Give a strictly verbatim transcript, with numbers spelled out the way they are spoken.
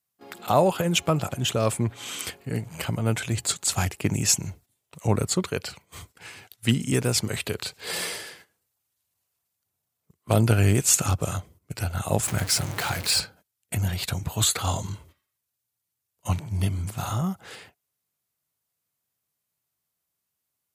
Auch entspannter einschlafen kann man natürlich zu zweit genießen oder zu dritt, wie ihr das möchtet. Wandere jetzt aber mit deiner Aufmerksamkeit in Richtung Brustraum und nimm wahr,